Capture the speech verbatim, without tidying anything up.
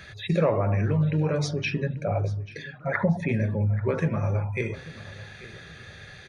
Si trova nell'Honduras occidentale, al confine con il Guatemala e